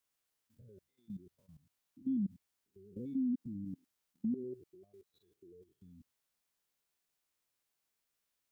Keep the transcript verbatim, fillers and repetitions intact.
be relating to your life situation.